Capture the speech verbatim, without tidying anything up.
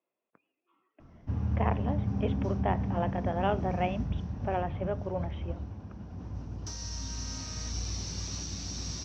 Carles és portat a la catedral de Reims per a la seva coronació.